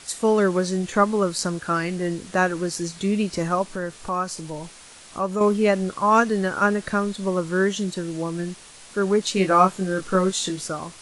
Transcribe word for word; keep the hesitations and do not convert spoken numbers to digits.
Fuller was in trouble of some kind, and that it was his duty to help her if possible, although he had an odd and unaccountable aversion to the woman, for which he had often reproached himself.